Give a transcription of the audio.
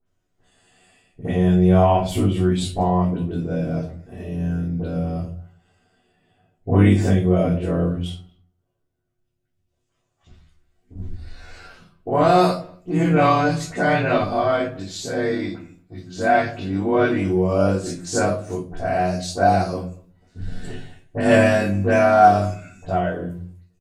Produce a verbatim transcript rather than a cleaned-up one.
And the officers responded to that. And uh, what do you think about it, Jarvis? Well, you know, it's kind of hard to say exactly what he was, except for passed out. And uh, tired.